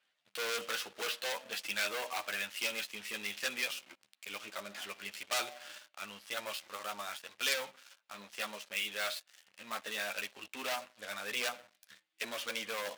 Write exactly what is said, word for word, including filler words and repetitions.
todo el presupuesto destinado a prevención y extinción de incendios, que lógicamente es lo principal. Anunciamos programas de empleo, anunciamos medidas en materia de agricultura, de ganadería. Hemos venido